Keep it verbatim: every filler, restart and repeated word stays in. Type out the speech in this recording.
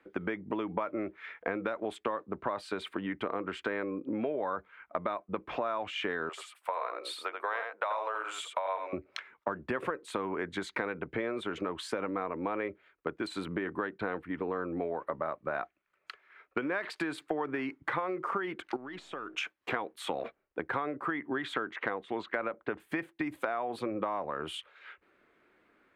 the big blue button, and that will start the process for you to understand more about the Plowshares funds. The grant dollars um, are different, so it just kind of depends. There's no set amount of money, but this would be a great time for you to learn more about that. The next is for the Concrete Research Council. The Concrete Research Council has got up to fifty thousand dollars